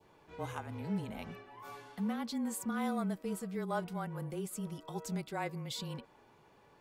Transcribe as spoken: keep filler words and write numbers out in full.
will have a new meaning. Imagine the smile on the face of your loved one when they see the ultimate driving machine